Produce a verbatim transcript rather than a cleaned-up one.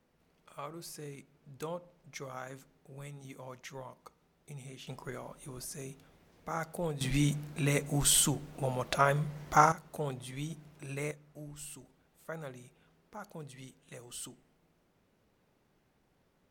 How to say don't drive when you are drunk in Haitian Creole? You will say pas conduire les ou sous. One more time. Pas conduire les ou sous. Finally, pas conduire les ou sous.